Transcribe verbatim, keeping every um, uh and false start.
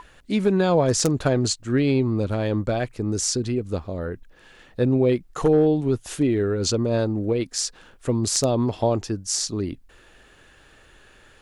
Even now I sometimes dream that I am back in the city of the heart, and wake cold with fear as a man wakes from some haunted sleep.